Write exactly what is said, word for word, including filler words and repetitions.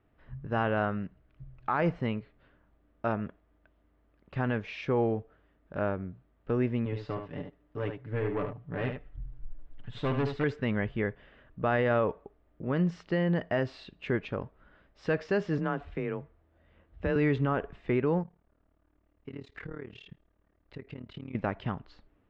that um, I think um, kind of show um, believing yourself in like very well, right? So this first thing right here by uh, Winston S. Churchill: success is not fatal. Failure is not fatal. It is courage to continue that counts.